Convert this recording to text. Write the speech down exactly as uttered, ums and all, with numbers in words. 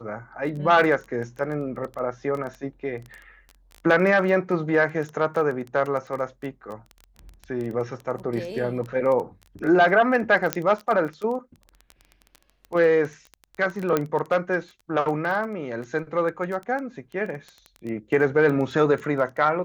¿verdad? Hay mm. varias que están en reparación, así que planea bien tus viajes, trata de evitar las horas pico, si vas a estar okay. turisteando, pero la gran ventaja, si vas para el sur, pues casi lo importante es la UNAM y el centro de Coyoacán, si quieres. Si quieres ver el Museo de Frida Kahlo,